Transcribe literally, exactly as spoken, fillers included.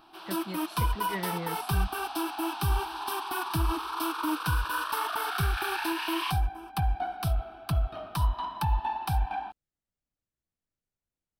Çok yakışıklı görünüyorsun.